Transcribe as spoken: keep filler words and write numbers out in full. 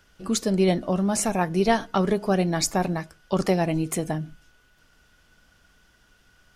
Ikusten diren ormazarrak dira aurrekoaren aztarnak, Ortegaren hitzetan.